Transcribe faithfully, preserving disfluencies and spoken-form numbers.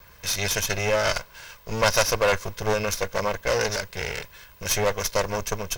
Y eso sería un mazazo para el futuro de nuestra comarca, de la que nos iba a costar mucho, mucho